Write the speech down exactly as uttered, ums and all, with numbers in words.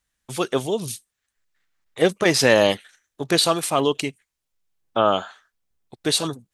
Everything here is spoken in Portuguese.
Eu vou, eu vou, eu, pois é, o pessoal me falou que, ah, o pessoal, me-